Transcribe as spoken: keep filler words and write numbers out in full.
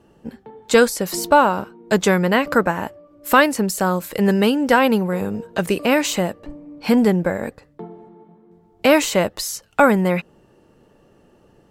Joseph Spa, a German acrobat, finds himself in the main dining room of the airship Hindenburg. Airships are in their